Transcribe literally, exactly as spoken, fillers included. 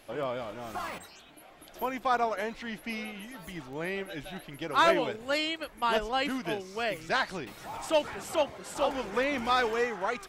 Oh, yo, yo, no, no. twenty-five dollar entry fee. You'd be lame as you can get away I will with. lame my Let's life do this. away. Exactly. Soap, soap, soap. I will lame my way right